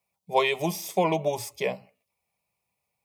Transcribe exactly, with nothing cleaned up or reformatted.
Województwo lubuskie.